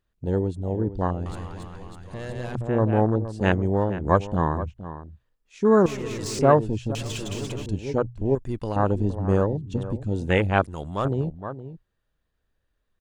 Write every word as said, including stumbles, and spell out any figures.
There was no reply, and after a moment Samuel rushed on. Surely it's selfish to shut poor people out of his mill just because they have no money.